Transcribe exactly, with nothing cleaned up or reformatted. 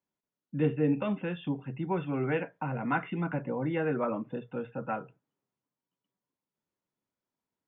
Desde entonces su objetivo es volver a la máxima categoría del baloncesto estatal.